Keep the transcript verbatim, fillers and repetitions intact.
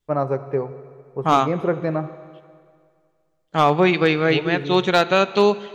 बना सकते हो, उसमें हाँ गेम्स रख देना। हाँ वही वही वही वो मैं इजी है। सोच रहा था तो